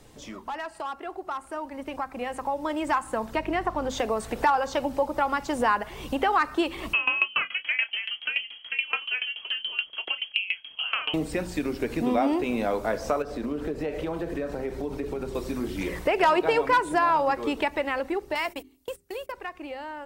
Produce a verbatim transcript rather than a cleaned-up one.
Tio. Olha só, a preocupação que ele tem com a criança, com a humanização, porque a criança quando chega ao hospital, ela chega um pouco traumatizada. Então aqui... Tem um centro cirúrgico aqui do uhum. lado, tem as salas cirúrgicas e aqui é onde a criança repousa depois da sua cirurgia. Legal, e tem o casal aqui, que é a Penélope e o Pepe, que explica pra criança...